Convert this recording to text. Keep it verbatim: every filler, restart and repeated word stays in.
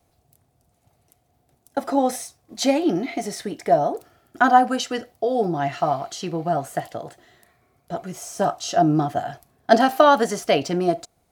Of course, Jane is a sweet girl, and I wish with all my heart she were well settled, but with such a mother, and her father's estate a mere